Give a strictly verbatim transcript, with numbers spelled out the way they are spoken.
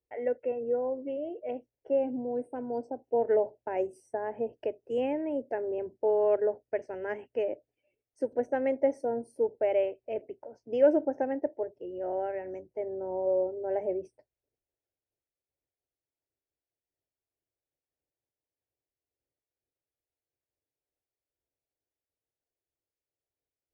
Lo que yo vi es que es muy famosa por los paisajes que tiene y también por los personajes que supuestamente son súper e- épicos. Digo supuestamente porque yo realmente no, no las he visto.